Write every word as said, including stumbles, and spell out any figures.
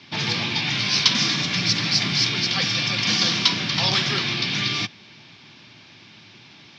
Switch tight, tight, tight, tight, all the way through.